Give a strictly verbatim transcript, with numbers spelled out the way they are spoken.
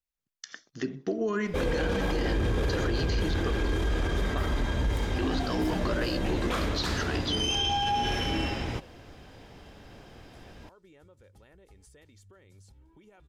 The boy began again to read his book, but he was no longer able to concentrate. At R B M of Atlanta in Sandy Springs, we have